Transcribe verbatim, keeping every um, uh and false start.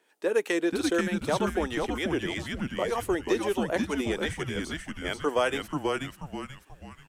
Dedicated, Dedicated to serving to California, serving California communities, communities by offering digital, by offering digital equity, equity initiatives, initiatives and providing, and providing, providing, providing